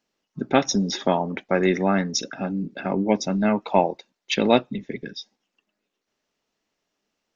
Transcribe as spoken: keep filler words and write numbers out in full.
The patterns formed by these lines are what are now called Chladni figures.